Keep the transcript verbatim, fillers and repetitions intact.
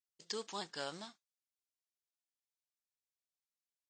to point com